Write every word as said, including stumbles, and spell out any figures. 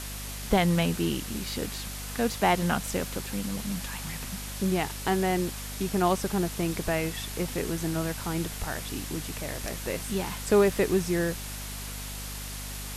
then maybe you should go to bed and not stay up till three in the morning tying ribbon. Yeah, and then you can also kind of think about if it was another kind of party, would you care about this? Yeah. So if it was your